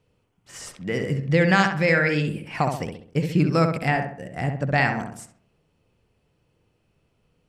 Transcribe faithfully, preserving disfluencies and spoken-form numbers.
they're not very healthy if you look at, at the balance.